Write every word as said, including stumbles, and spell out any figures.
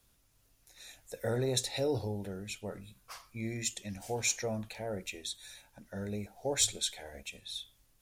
The earliest hill-holders were used in horse-drawn carriages and early horseless carriages.